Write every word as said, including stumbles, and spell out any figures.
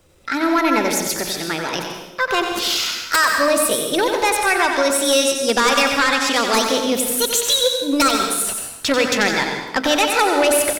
I don't want another subscription in my life. Okay. Uh, Blissey. You know what the best part about Blissey is? You buy their products, you don't like it, you have sixty nights to return them. Okay, that's how risk